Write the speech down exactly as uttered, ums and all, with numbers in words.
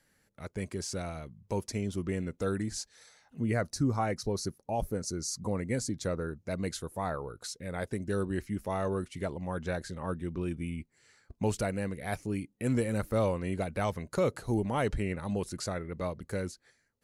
I think it's uh, both teams will be in the thirties. When you have two high explosive offenses going against each other, that makes for fireworks. And I think there will be a few fireworks. You got Lamar Jackson, arguably the most dynamic athlete in the N F L. And then you got Dalvin Cook, who in my opinion, I'm most excited about because